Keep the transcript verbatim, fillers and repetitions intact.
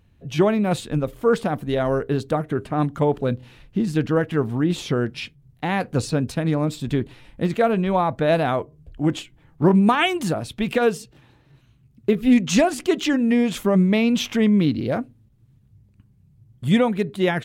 Joining us in the first half of the hour is Doctor Tom Copeland. He's the Director of Research at the Centennial Institute. And he's got a new op-ed out, which reminds us, because if you just get your news from mainstream media, you don't get the actual